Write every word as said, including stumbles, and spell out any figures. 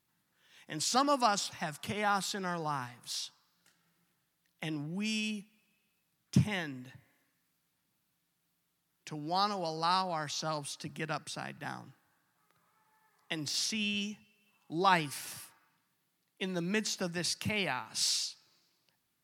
And some of us have chaos in our lives, and we tend to want to allow ourselves to get upside down and see life in the midst of this chaos